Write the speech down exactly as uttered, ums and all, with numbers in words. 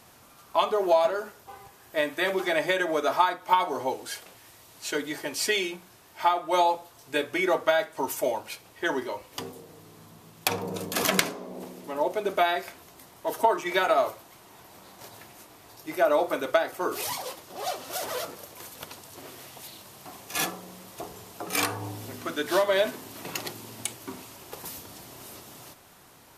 underwater, and then we're going to hit it with a high power hose so you can see how well the beetle bag performs. Here we go. I'm going to open the bag. Of course, you gotta you gotta open the bag first. And put the drum in.